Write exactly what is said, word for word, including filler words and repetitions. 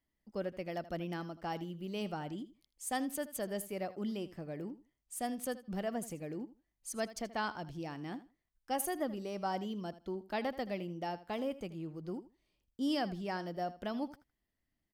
ಕೊರತೆಗಳ ಪರಿಣಾಮಕಾರಿ ವಿಲೇವಾರಿ, ಸಂಸತ್ ಸದಸ್ಯರ ಉಲ್ಲೇಖಗಳು, ಸಂಸತ್ ಭರವಸೆಗಳು, ಸ್ವಚ್ಛತಾ ಅಭಿಯಾನ, ಕಸದ ವಿಲೇವಾರಿ ಮತ್ತು ಕಡತಗಳಿಂದ ಕಳೆ ತೆಗೆಯುವುದು ಈ ಅಭಿಯಾನದ ಪ್ರಮುಖ